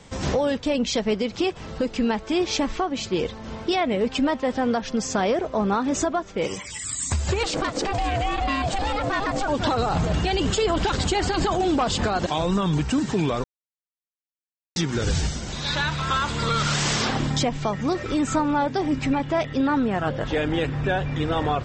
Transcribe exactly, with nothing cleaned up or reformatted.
O ölkə inkişaf edir ki, hökuməti şəffaf işləyir. Yəni, hökumət vətəndaşını sayır, ona hesabat verir. beş başqa verir, otağa. Yəni, iki otaq tikərsansə on başqadır. Alınan bütün pullar ciblərə. Şəffaflıq. Şəffaflıq insanlarda hökumətə inam yaradır. Cəmiyyətdə inam artır.